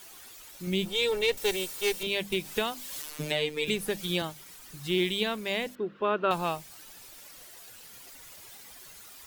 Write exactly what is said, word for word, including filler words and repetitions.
मिगी उ'नें तरीके दियां टिकटां नेईं मिली सकियां जेह्ड़ियां मैं तुप्पा दा हा।